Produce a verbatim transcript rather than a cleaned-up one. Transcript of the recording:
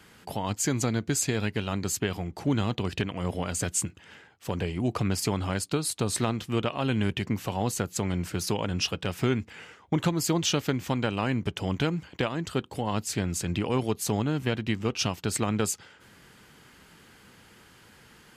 Kroatien seine bisherige Landeswährung Kuna durch den Euro ersetzen. Von der E U-Kommission heißt es, das Land würde alle nötigen Voraussetzungen für so einen Schritt erfüllen. Und Kommissionschefin von der Leyen betonte, der Eintritt Kroatiens in die Eurozone werde die Wirtschaft des Landes